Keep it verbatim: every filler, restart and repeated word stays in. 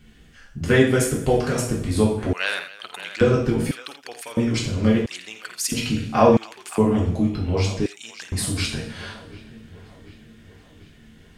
две хиляди и двеста подкаст епизод пореден. Ако ни гледате в YouTube, под това видео ще намерите и линк към всички аудиоплатформи, на които можете и да ни слушате.